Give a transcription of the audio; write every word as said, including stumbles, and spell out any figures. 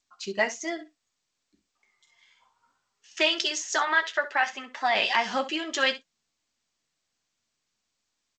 to you guys soon. Thank you so much for pressing play. I hope you enjoyed